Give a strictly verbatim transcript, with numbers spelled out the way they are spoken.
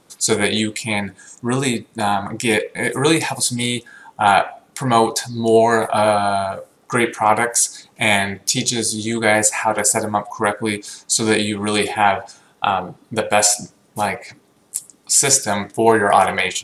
so that you can really um, get, it really helps me uh, promote more uh, great products and teaches you guys how to set them up correctly so that you really have um, the best like system for your automation.